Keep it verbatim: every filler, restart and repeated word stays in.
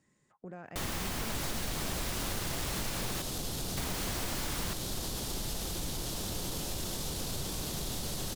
Oder ein